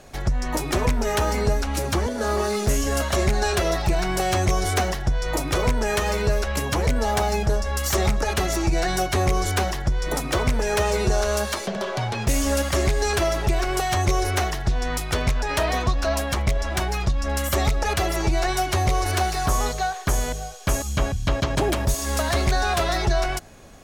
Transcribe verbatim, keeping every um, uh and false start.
Cuando me baila, qué buena vaina. Ella tiene lo que me gusta. Cuando me baila, qué buena vaina. Siempre consigue lo que busca. Cuando me baila, ella tiene lo que me gusta. Me gusta. Siempre consigue lo que busca, que busca. Uh, vaina, vaina.